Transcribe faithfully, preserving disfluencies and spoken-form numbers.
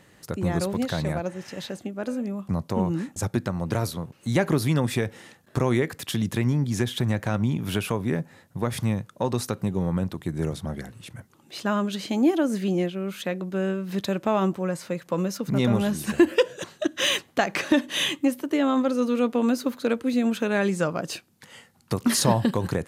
ostatniego ja spotkania. Ja również się bardzo cieszę, jest mi bardzo miło. No to mhm. zapytam od razu, jak rozwinął się projekt, czyli treningi ze szczeniakami w Rzeszowie właśnie od ostatniego momentu, kiedy rozmawialiśmy? Myślałam, że się nie rozwinie, że już jakby wyczerpałam pulę swoich pomysłów. Natomiast tak, niestety ja mam bardzo dużo pomysłów, które później muszę realizować. To co konkretnie?